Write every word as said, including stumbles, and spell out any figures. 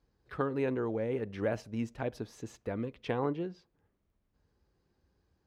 currently underway address these types of systemic challenges?